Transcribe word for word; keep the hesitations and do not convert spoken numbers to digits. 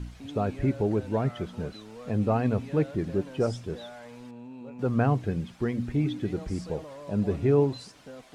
thy people with righteousness, and thine afflicted with justice. Let the mountains bring peace to the people, and the hills